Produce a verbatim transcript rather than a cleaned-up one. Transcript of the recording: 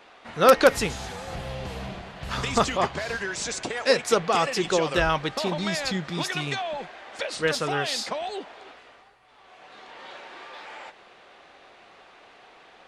Another cutscene. These two competitors just can't wait it's about to go other. down between oh, these man. two beastie wrestlers.